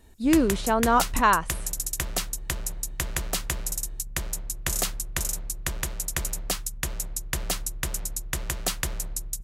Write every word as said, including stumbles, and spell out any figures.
You shall not pass.